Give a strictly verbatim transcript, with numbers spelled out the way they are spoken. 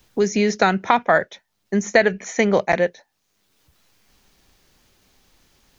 was used on pop art instead of the single edit.